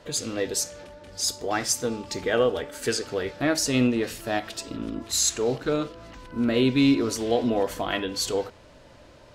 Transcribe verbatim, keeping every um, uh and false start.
and they just splice them together, like physically. I have seen the effect in Stalker. Maybe it was a lot more refined in Stalker.